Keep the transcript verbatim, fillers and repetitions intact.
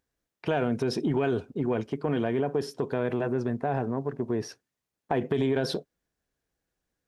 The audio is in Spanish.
Claro, entonces igual, igual que con el águila, pues toca ver las desventajas, ¿no? Porque pues hay peligros.